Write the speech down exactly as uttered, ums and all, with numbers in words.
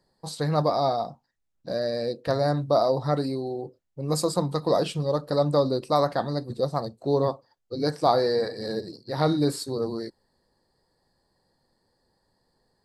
مصر هنا بقى آه كلام بقى وهري و... والناس اصلا بتاكل عيش من ورا الكلام ده، واللي يطلع لك يعمل لك فيديوهات عن الكوره، واللي يطلع ي... ي- يهلس و... و...